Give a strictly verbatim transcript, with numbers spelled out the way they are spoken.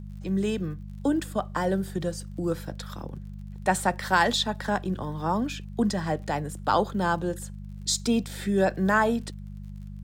im Leben und vor allem für das Urvertrauen. Das Sakralchakra in Orange unterhalb deines Bauchnabels steht für Neid,